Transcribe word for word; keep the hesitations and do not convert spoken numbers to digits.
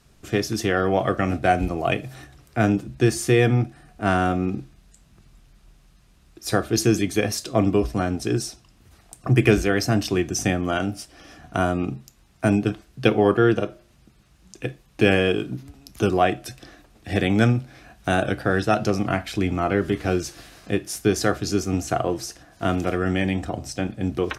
faces here are what are going to bend the light, and the same um, surfaces exist on both lenses because they're essentially the same lens, um, and the, the order that it, the the light hitting them uh, occurs at doesn't actually matter, because it's the surfaces themselves um, that are remaining constant in both